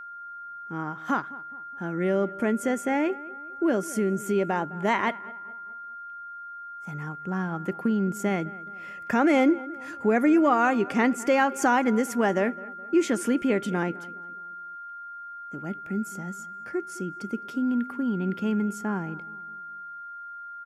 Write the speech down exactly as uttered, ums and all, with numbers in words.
Aha! A real princess, eh? We'll soon see about that. Then out loud the queen said, "Come in. Whoever you are, you can't stay outside in this weather. You shall sleep here tonight." The wet princess curtsied to the king and queen and came inside.